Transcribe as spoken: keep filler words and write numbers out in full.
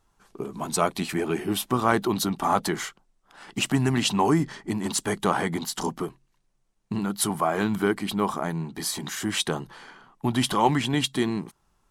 Man sagt, ich wäre hilfsbereit und sympathisch. Ich bin nämlich neu in Inspektor Higgins Truppe. Zuweilen wirke ich noch ein bisschen schüchtern und ich traue mich nicht, den